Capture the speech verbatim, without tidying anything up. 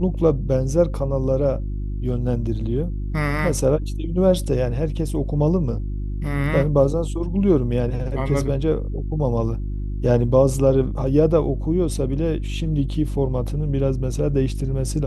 çoğunlukla benzer kanallara yönlendiriliyor. Hı, Mesela işte üniversite, yani herkes okumalı mı? hı, Ben bazen sorguluyorum, yani herkes anladım. bence okumamalı. Yani bazıları ya da okuyorsa bile şimdiki formatının biraz mesela değiştirilmesi